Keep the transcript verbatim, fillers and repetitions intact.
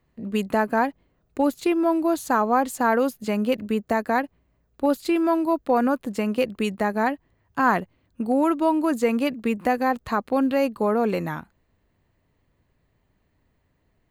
ᱵᱤᱨᱫᱟᱹᱜᱟᱲ, ᱯᱚᱪᱷᱤᱢ ᱵᱚᱝᱜᱚ ᱥᱟᱣᱟᱨ ᱥᱟᱬᱮᱥ ᱡᱮᱜᱮᱫ ᱵᱤᱨᱫᱟᱹᱜᱟᱲ, ᱯᱚᱪᱷᱤᱢ ᱵᱚᱝᱜᱚ ᱯᱚᱱᱚᱛ ᱡᱮᱜᱮᱫ ᱵᱤᱨᱫᱟᱹᱜᱟᱲ ᱟᱨ ᱜᱳᱣᱚᱲᱵᱚᱝᱜᱚ ᱡᱮᱜᱮᱫ ᱵᱤᱨᱫᱟᱹᱜᱟᱲ ᱛᱷᱟᱯᱚᱱ ᱨᱮᱭ ᱜᱚᱲᱚ ᱞᱮᱱᱟ ᱾